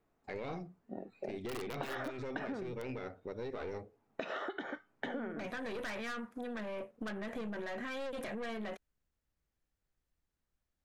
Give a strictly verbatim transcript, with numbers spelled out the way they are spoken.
Hay quá. Thì giai điệu nó hay hơn so với ngày xưa phải không bà? Bà thấy vậy không? Bạn có nghĩ vậy không? Nhưng mà mình thì mình lại thấy chẳng qua là